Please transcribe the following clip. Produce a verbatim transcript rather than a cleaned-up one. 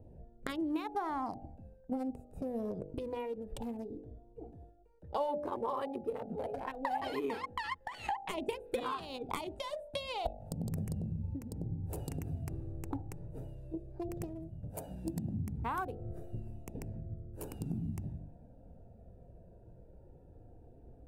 I never want to be married with Kelly. Oh, come on, you can't play that way. I just did. I just did. Hi, Kelly. Howdy.